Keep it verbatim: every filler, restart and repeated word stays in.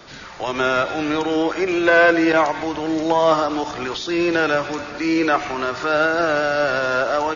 وما أمروا إلا ليعبدوا الله مخلصين له الدين حنفاء